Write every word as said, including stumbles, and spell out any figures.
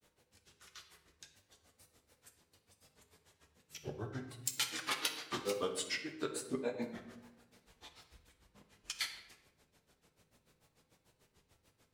Alright, let's treat this thing.